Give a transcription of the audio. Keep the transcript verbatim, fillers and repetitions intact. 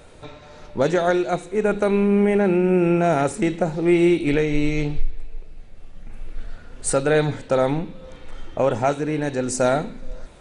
वजअल अफ़इदतम मिनन्नासि तहवी इलैहि। सदर मुहतरम और हाज़रीन जलसा,